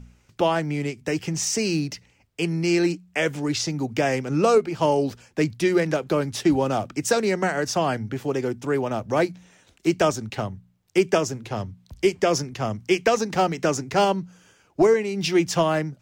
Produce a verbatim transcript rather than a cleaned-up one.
Bayern Munich, they concede in nearly every single game. And lo and behold, they do end up going two one up. It's only a matter of time before they go three one up, right? It doesn't come. It doesn't come. It doesn't come. It doesn't come. It doesn't come. We're in injury time.